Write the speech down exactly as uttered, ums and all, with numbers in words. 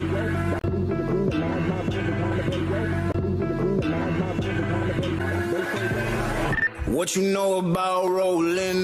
What you know about rolling?